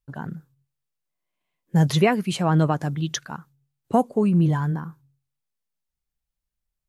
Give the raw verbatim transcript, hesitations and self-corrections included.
bałagan. Na drzwiach wisiała nowa tabliczka. Pokój Milana.